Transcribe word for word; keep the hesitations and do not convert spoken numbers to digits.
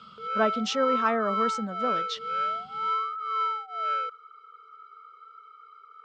but I can surely hire a horse in the village.